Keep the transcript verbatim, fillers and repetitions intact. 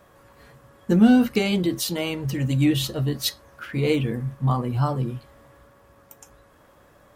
The move gained its name through the use of its creator, Molly Holly.